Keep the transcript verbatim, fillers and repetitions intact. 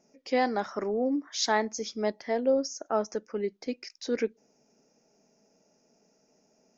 Rückkehr nach Rom scheint sich Metellus aus der Politik zurück